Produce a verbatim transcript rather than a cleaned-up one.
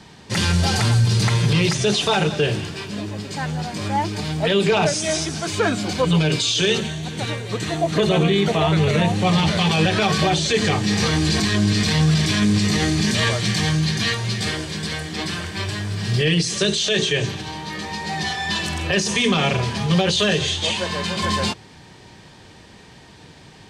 Miejsce czwarte. Elgast. Numer trzy. Hodowli pan, pana, pana Lecha Błaszczyka. Miejsce trzecie. Espimar, numer sześć.